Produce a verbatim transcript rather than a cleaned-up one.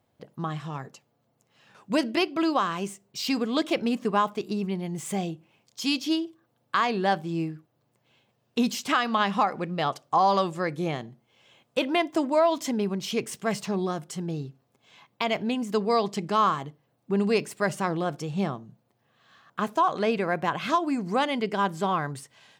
my heart. With big blue eyes, she would look at me throughout the evening and say, "Gigi, I love you." Each time my heart would melt all over again. It meant the world to me when she expressed her love to me. And it means the world to God when we express our love to Him. I thought later about how we run into God's arms